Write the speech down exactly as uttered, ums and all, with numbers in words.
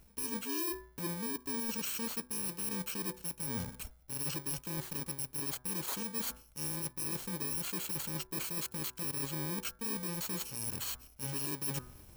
Parecidas e aparecem várias associações de pessoas com esclerose múltipla e doenças raras.